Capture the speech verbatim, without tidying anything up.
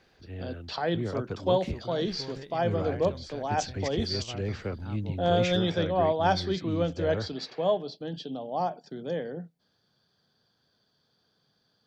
Uh, tied we for twelfth place with five other books for last place. Yesterday from Union uh, and then you think, well, last week we went through there. Exodus twelve. It's mentioned a lot through there.